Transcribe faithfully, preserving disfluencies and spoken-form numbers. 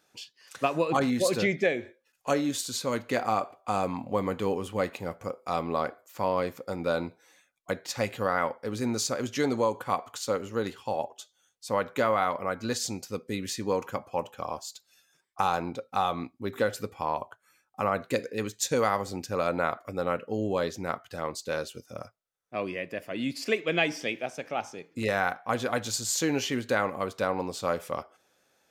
Like, what, what would to, you do? I used to, so I'd get up um, when my daughter was waking up at um, like five, and then I'd take her out. It was in the it was during the World Cup, so it was really hot. So I'd go out and I'd listen to the B B C World Cup podcast, and um, we'd go to the park, and I'd get. It was two hours until her nap, and then I'd always nap downstairs with her. Oh yeah, definitely. You sleep when they sleep. That's a classic. Yeah, I, I just as soon as she was down, I was down on the sofa.